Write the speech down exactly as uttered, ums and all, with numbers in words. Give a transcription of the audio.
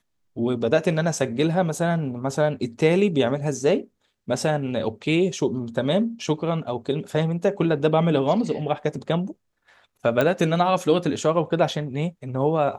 وبدات ان انا اسجلها، مثلا مثلا التالي بيعملها ازاي، مثلا اوكي شو تمام شكرا او كلمه، فاهم انت، كل ده بعمل الرمز اقوم راح كاتب جنبه. فبدات ان انا اعرف لغه الاشاره وكده، عشان ايه، ان هو